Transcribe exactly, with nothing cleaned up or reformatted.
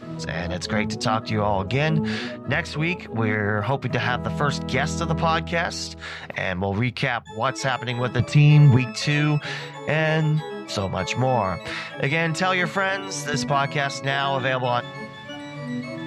And it's great to talk to you all again. Next week, we're hoping to have the first guest of the podcast, and we'll recap what's happening with the team week two and so much more. Again, tell your friends. This podcast now available on